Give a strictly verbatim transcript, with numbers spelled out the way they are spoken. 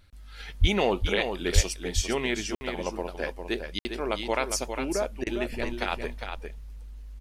Inoltre, Inoltre le sospensioni risultavano protette dietro la corazzatura delle fiancate.